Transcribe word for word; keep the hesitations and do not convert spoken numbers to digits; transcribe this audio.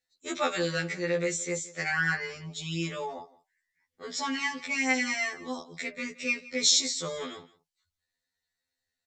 Io poi vedo anche delle bestie strane in giro, non so neanche boh, che, pe- che pesci sono.